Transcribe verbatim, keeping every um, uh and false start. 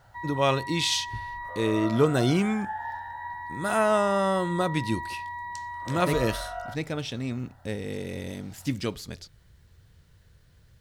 מדובר על איש אה, לא נעים, מה, מה בדיוק? מה לפני, ואיך? לפני כמה שנים אה, סטיב ג'ובס מת.